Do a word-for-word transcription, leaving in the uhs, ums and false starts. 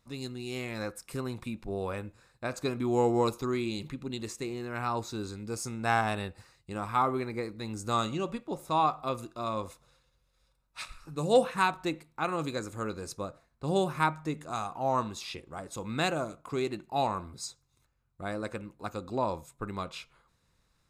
something in the air that's killing people, and that's going to be World War Three, and people need to stay in their houses, and this and that, and, you know, how are we going to get things done? You know, people thought of of the whole haptic, I don't know if you guys have heard of this, but the whole haptic uh, arms shit, right? So Meta created ARMS, right? Like a, like a glove, pretty much.